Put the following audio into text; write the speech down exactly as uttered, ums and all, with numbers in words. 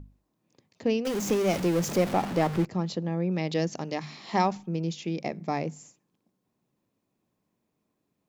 clinics say that they will step up their precautionary measures on their health ministry advice